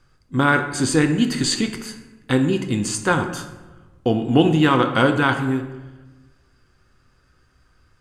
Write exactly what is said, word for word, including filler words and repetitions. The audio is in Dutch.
Maar ze zijn niet geschikt en niet in staat om mondiale uitdagingen